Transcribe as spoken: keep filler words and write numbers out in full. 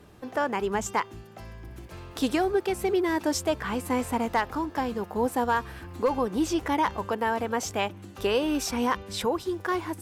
となりました。企業向けセミナーとして開催された今回の講座はごごにじから行われまして、経営者や商品開発